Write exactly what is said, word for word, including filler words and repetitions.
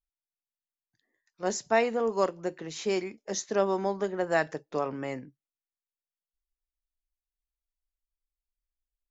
L'espai del Gorg de Creixell es troba molt degradat actualment.